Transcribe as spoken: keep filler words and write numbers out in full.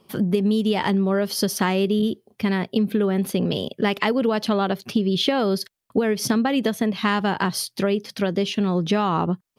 the media and more of society kind of influencing me. Like I would watch a lot of T V shows where if somebody doesn't have a, a straight traditional job,